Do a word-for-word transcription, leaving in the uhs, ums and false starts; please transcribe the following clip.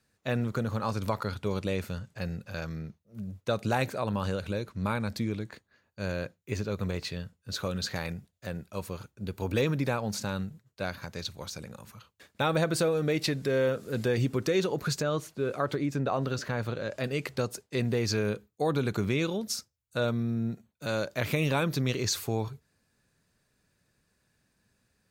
En we kunnen gewoon altijd wakker door het leven. En um, dat lijkt allemaal heel erg leuk. Maar natuurlijk uh, is het ook een beetje een schone schijn. En over de problemen die daar ontstaan, daar gaat deze voorstelling over. Nou, we hebben zo een beetje de, de hypothese opgesteld. De Arthur Eaton, de andere schrijver uh, en ik. Dat in deze ordelijke wereld um, uh, er geen ruimte meer is voor